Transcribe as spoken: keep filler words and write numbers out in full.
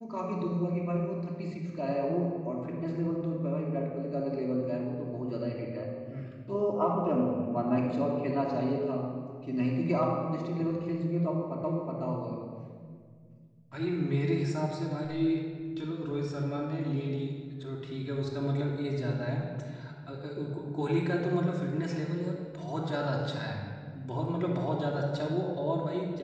तो काफी दुख हुआ कि भाई वो थर्टी सिक्स का है वो, और फिटनेस लेवल तो भाई विराट कोहली का अलग लेवल का है, वो तो बहुत ज्यादा एलिट है। तो आपको क्या मानना है, कुछ और खेलना चाहिए था कि नहीं? क्योंकि आप डिस्ट्रिक्ट लेवल खेल चुके हैं तो आपको पता होगा पता होगा। भाई मेरे हिसाब से भाई, चलो रोहित शर्मा ने ले ली, चलो ठीक है, उसका मतलब एज ज़्यादा है। अ- अ- को- कोहली का तो मतलब फिटनेस लेवल यार बहुत ज़्यादा अच्छा है, बहुत मतलब बहुत ज़्यादा अच्छा वो। और भाई